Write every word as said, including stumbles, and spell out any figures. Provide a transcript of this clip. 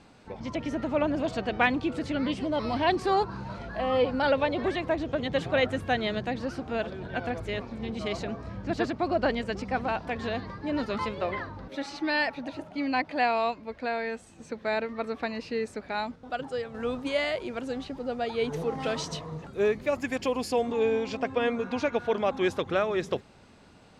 Dzieciaki zadowolone, zwłaszcza te bańki. Przed chwilą byliśmy na dmuchańcu, e, malowanie buziek, także pewnie też w kolejce staniemy. Także super atrakcje w dniu dzisiejszym. Zwłaszcza, że pogoda nie za ciekawa, także nie nudzą się w domu. Przyszliśmy przede wszystkim na Kleo, bo Kleo jest super, bardzo fajnie się jej słucha. Bardzo ją lubię i bardzo mi się podoba jej twórczość. Gwiazdy wieczoru są, że tak powiem, dużego formatu. Jest to Kleo, jest to